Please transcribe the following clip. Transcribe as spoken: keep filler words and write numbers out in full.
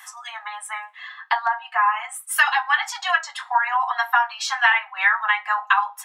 Absolutely amazing. I love you guys. So I wanted to do a tutorial on the foundation that I wear when I go out